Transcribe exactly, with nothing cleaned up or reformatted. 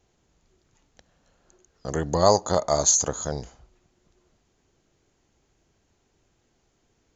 рыбалка астрахань